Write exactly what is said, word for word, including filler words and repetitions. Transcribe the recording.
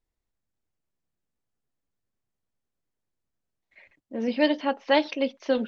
Also ich würde tatsächlich zum